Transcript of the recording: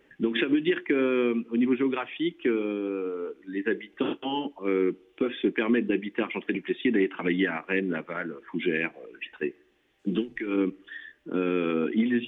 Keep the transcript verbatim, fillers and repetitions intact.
Donc ça veut dire qu'au niveau géographique, euh, les habitants euh, peuvent se permettre d'habiter à Argentré-du-Plessis et d'aller travailler à Rennes, Laval, Fougères, Vitré. Donc euh, euh, ils